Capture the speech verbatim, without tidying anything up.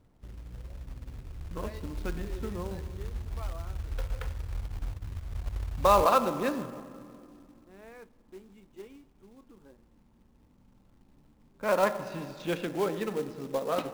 Nossa, eu não sabia disso não. Balada mesmo? É, tem D J e tudo, velho. Caraca, você já chegou aí numa dessas baladas?